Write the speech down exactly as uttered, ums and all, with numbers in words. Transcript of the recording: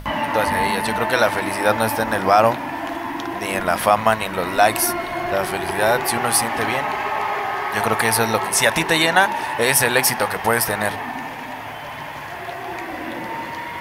hacia ellas. Yo creo que la felicidad no está en el varo, ni en la fama, ni en los likes. La felicidad, si uno se siente bien, yo creo que eso es lo que, si a ti te llena, es el éxito que puedes tener.